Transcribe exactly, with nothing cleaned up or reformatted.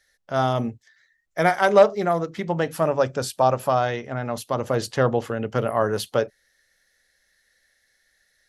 Um, and I, I love, you know, that people make fun of like the Spotify, and I know Spotify is terrible for independent artists, but